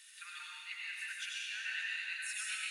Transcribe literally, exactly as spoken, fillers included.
introdotti per facilitare le operazioni